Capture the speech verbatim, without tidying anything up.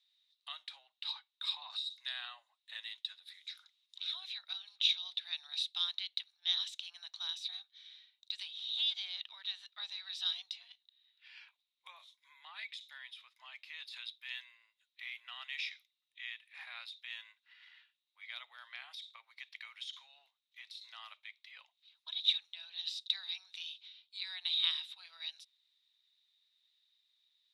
untold t- costs now and into the future. How have your own children responded to masking in the classroom? Do they hate it, or do th- are they resigned to it? Well, my experience with my kids has been a non-issue. It has been, we got to wear a mask, but we get to go to school. It's not a big deal. What did you notice during the year and a half we were in